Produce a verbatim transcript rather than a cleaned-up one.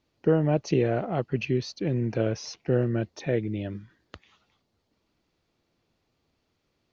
Spermatia are produced in the spermatangium.